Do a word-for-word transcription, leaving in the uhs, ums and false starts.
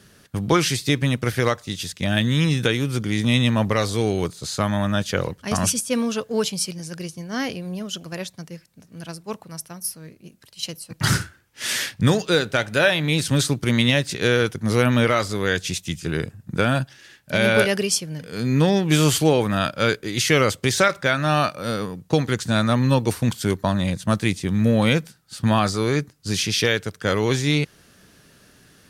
в большей степени профилактические. Они не дают загрязнениям образовываться с самого начала. А если что... система уже очень сильно загрязнена, и мне уже говорят, что надо ехать на разборку, на станцию и прочищать все это? Ну, тогда имеет смысл применять так называемые разовые очистители, да? Они более агрессивные. Ну, безусловно. Еще раз, присадка, она комплексная, она много функций выполняет. Смотрите, моет, смазывает, защищает от коррозии.